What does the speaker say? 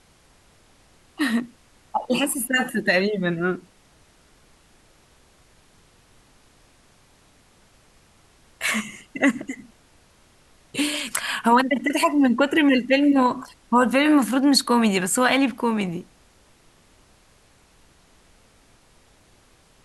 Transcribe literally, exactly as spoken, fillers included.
الحاسة السادسة تقريبا اه. هو انت بتضحك من كتر من الفيلم، هو, هو الفيلم المفروض مش كوميدي بس هو قالب كوميدي.